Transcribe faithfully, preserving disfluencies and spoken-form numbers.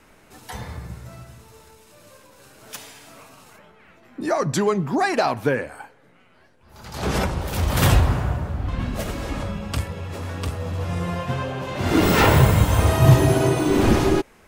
You're doing great out there.